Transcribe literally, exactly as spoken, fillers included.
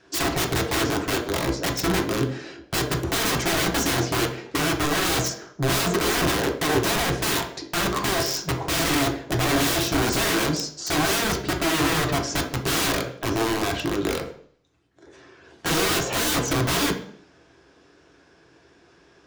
So I think it is a privilege, absolutely. But the point I'm trying to emphasize here is that the loss was able, and did in fact, increase the quantity of international reserves, so long as people were willing to accept the data as an international reserve. The loss had some value.